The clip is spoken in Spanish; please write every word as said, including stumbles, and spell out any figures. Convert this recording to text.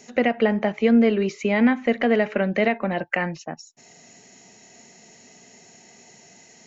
próspera plantación de Luisiana cerca de la frontera con Arkansas.